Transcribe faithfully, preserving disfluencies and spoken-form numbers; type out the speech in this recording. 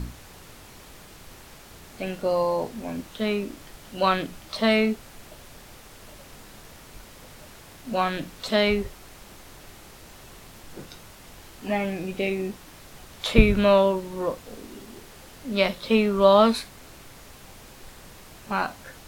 Single, one, two, one, two, one, two. Then you do two more, yeah, two rows. Like